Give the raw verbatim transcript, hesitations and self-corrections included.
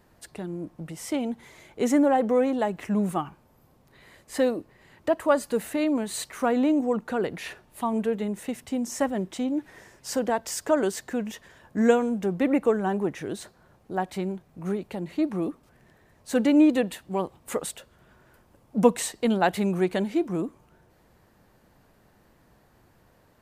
can be seen, is in a library like Louvain. So that was the famous trilingual college founded in fifteen seventeen so that scholars could learn the biblical languages, Latin, Greek, and Hebrew. So they needed, well, first, books in Latin, Greek, and Hebrew.